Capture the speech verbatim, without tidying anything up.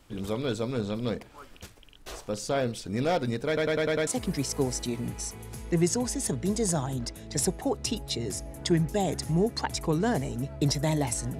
Идем за мной, за мной, за мной. Спасаемся. Не надо, не трать, трать, трать. Secondary school students. The resources have been designed to support teachers to embed more practical learning into their lessons.